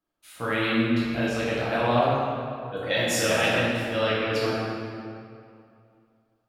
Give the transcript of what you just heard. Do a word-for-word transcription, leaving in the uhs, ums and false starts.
framed as like a dialogue. Okay, And so I yeah. didn't feel like it was one